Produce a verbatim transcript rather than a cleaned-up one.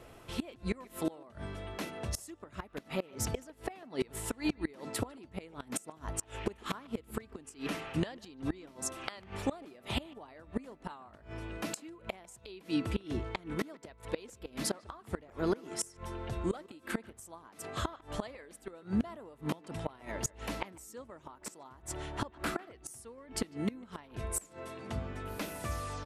Hit your floor. Super Hyper Pays is a family of three reeled twenty payline slots with high hit frequency, nudging reels, and plenty of haywire reel power. two S A V P and reel depth base games are offered at release. Lucky Cricket slots hop players through a meadow of multipliers, and Silverhawk slots help credit soar to new heights.